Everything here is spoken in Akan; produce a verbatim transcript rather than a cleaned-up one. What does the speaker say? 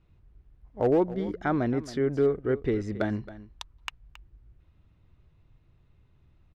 Ɔwɔ bi ama ne tiri do repɛ edziban.